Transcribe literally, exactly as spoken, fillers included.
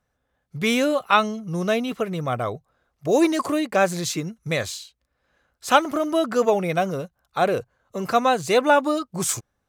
बेयो आं नुनायनिफोरनि मादाव बयनिख्रुइ गाज्रिसिन मेस। सानफ्रोमबो गोबाव नेनाङो आरो ओंखामा जेब्लाबो गुसु!